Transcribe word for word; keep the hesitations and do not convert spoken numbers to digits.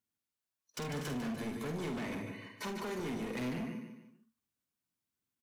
Tôi đã từng làm việc với nhiều bạn thông qua nhiều dự án.